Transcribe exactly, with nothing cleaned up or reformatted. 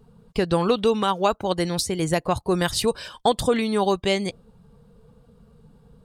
dans l'Odo-Marois pour dénoncer les accords commerciaux entre l'Union européenne